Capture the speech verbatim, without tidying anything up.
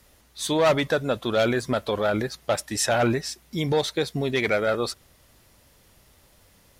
Su hábitat natural es matorrales, pastizales y bosques muy degradados.